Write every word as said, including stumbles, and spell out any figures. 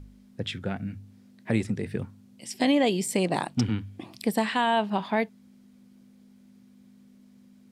that you've gotten? How do you think they feel? It's funny that you say that, because mm-hmm. I have a hard